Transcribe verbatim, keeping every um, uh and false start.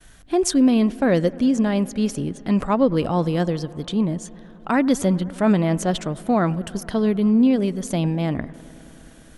Hence we may infer that these nine species, and probably all the others of the genus, are descended from an ancestral form which was colored in nearly the same manner.